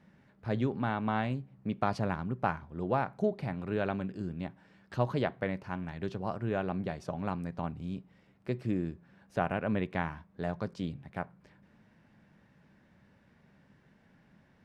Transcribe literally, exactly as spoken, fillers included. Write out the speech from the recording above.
พายุมาไหมมีปลาฉลามหรือเปล่าหรือว่าคู่แข่งเรือลำอื่นๆเนี่ยเขาขยับไปในทางไหนโดยเฉพาะเรือลำใหญ่สองลำในตอนนี้ก็คือสหรัฐอเมริกาแล้วก็จีนนะครับ